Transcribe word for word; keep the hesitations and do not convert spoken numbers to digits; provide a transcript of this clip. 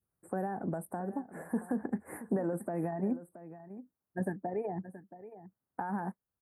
fuera bastarda de los Targaryen, ¿lo aceptaría? Ajá.